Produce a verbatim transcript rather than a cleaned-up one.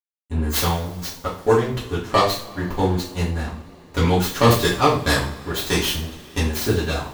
in the zones according to the trust reposed in them. The most trusted of them were stationed in the citadel.